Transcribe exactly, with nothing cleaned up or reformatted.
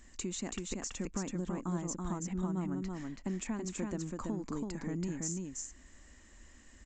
Touchette fixed her bright little eyes upon him a moment, and transferred them coldly to her niece.